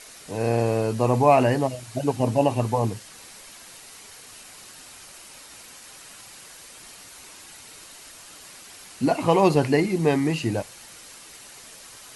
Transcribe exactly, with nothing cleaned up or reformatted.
آه، ضربوه على عينه، قالوا خربانه خربانه. لا خلاص هتلاقيه م- مشي لا.